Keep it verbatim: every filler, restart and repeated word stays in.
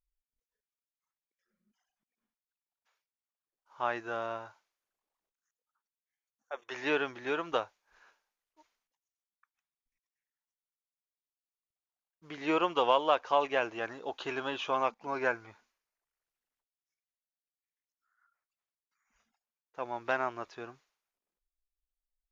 Hayda. Ha, biliyorum biliyorum da. Biliyorum da vallahi kal geldi yani o kelime şu an aklıma gelmiyor. Tamam ben anlatıyorum.